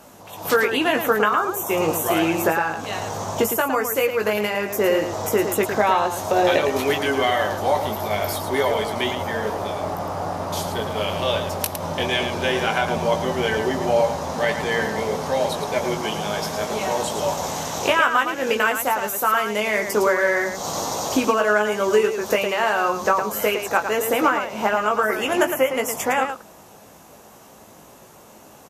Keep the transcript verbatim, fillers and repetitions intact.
for even for non-students to use that. Just somewhere safe where they know to, to, to cross. But I know when we do our walking class, we always meet here at the, at the hut. And then the days I have them walk over there, we walk right there and go across. But that would be nice to have a crosswalk. Yeah, it might even be nice to have a sign there to where people that are running the loop, if they know Dalton State's got this, they might head on over. Even the fitness trail